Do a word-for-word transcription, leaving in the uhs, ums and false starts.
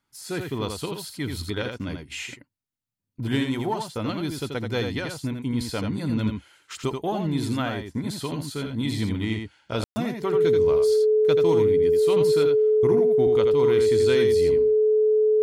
софилософский взгляд на вещи. Для него становится тогда ясным и несомненным, что он не знает ни солнца, ни земли, а знает только глаз, который видит солнце, руку, которая осязает землю.